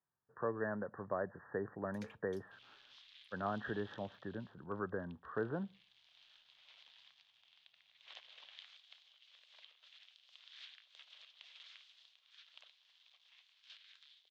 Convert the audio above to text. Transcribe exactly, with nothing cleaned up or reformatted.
program that provides a safe learning space for non-traditional students at Riverbend Prison.